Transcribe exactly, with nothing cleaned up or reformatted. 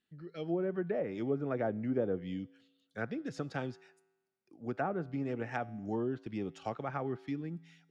of whatever day. It wasn't like I knew that of you. And I think that sometimes without us being able to have words to be able to talk about how we're feeling,